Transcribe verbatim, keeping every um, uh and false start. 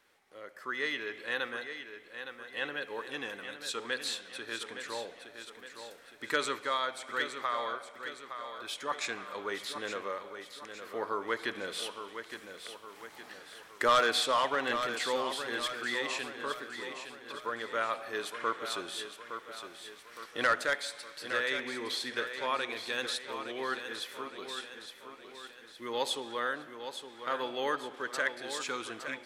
uh, created, animate, animate or inanimate, submits to his control. Because of God's great power, destruction awaits Nineveh for her wickedness. God is sovereign and controls his creation perfectly to bring about his purposes. In our text today, we will see that plotting against the Lord is fruitless. We will also learn how the Lord will protect his chosen people